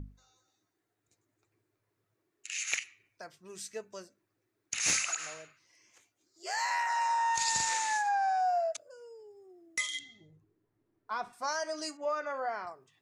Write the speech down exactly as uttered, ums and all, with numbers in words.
Taps blue skill plus. Yeah! I finally won a round.